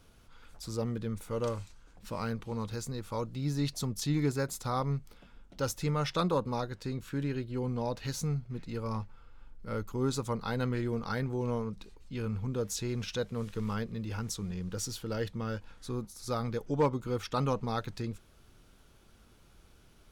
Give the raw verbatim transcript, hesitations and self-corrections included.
zusammen mit dem Förderverein Pro-Nordhessen e V, die sich zum Ziel gesetzt haben, das Thema Standortmarketing für die Region Nordhessen mit ihrer äh, Größe von einer Million Einwohnern und ihren hundertzehn Städten und Gemeinden in die Hand zu nehmen. Das ist vielleicht mal sozusagen der Oberbegriff Standortmarketing.